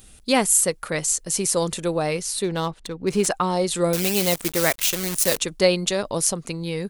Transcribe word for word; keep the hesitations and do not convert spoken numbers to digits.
"Yes," said Chris, as he sauntered away soon after, with his eyes roaming in every direction in search of danger or something new.